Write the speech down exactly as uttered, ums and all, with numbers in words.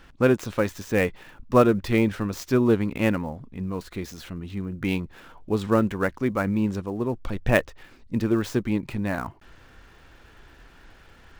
Let it suffice to say, blood obtained from a still-living animal, in most cases from a human being, was run directly by means of a little pipette into the recipient canal.